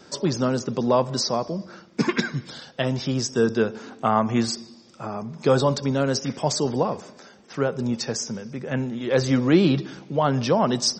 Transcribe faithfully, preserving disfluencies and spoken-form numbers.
He's known as the beloved disciple, and he's the, the um, he's um, goes on to be known as the apostle of love throughout the New Testament. And as you read First John, it's